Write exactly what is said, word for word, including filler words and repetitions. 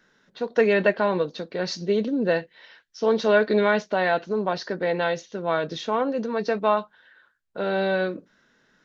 Çok da geride kalmadı, çok yaşlı değilim de sonuç olarak üniversite hayatının başka bir enerjisi vardı. Şu an dedim acaba, eee